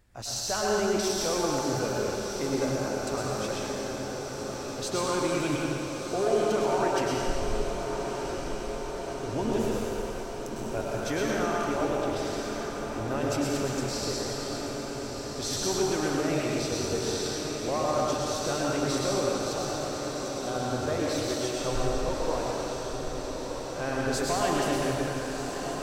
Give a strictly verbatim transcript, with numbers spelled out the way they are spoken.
A standing stone in that time chamber. A stone of even older origin. Wonderful that a German archaeologist in nineteen twenty-six discovered the remains of this large standing stone and the base which held it upright. And the spine is